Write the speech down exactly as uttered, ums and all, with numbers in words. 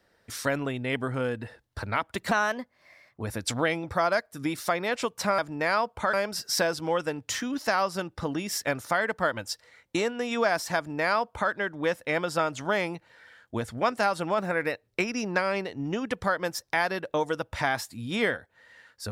friendly neighborhood Panopticon with its Ring product. The Financial Times now part-times says more than two thousand police and fire departments in the U S have now partnered with Amazon's Ring, with one thousand one hundred eighty-nine new departments added over the past year. So